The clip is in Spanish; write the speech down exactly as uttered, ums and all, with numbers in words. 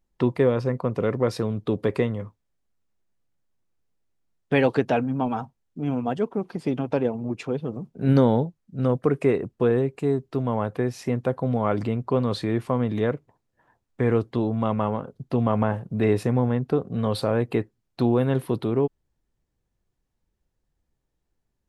tú que vas a encontrar va a ser un tú pequeño. Pero ¿qué tal mi mamá? Mi mamá yo creo que sí notaría mucho eso, ¿no? No, no, porque puede que tu mamá te sienta como alguien conocido y familiar, pero tu mamá, tu mamá de ese momento no sabe que tú en el futuro